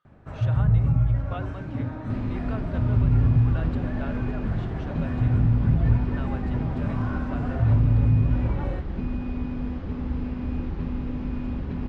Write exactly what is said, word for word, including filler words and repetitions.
शहाने इक्बालमध्ये एका कर्णबधीर मुलाच्या दारुड्या प्रशिक्षकाचे मोहित नावाचे चरित्र सादर केले.